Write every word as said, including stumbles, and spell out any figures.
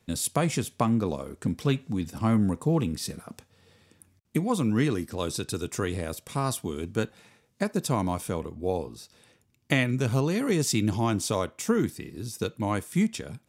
a spacious bungalow complete with home recording setup. It wasn't really closer to the Treehouse password, but at the time I felt it was. And the hilarious in hindsight truth is that my future